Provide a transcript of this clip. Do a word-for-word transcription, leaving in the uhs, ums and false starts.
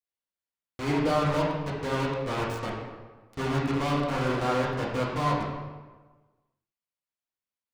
These are not the girl's grandson, who would demand her in marriage of her father.